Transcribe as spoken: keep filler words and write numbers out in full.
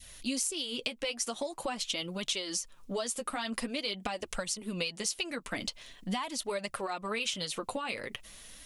You see, it begs the whole question, which is, was the crime committed by the person who made this fingerprint? That is where the corroboration is required.